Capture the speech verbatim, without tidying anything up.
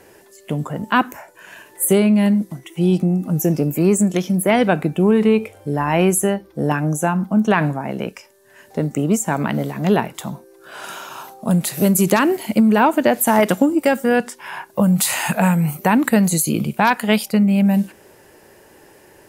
Sie dunkeln ab, singen und wiegen und sind im Wesentlichen selber geduldig, leise, langsam und langweilig. Denn Babys haben eine lange Leitung. Und wenn sie dann im Laufe der Zeit ruhiger wird, und ähm, dann können Sie sie in die Waagerechte nehmen.